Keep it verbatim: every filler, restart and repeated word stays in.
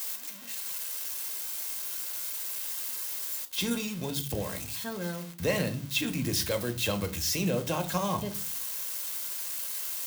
Judy was boring. Hello. Then Judy discovered Chumba Casino dot com. It's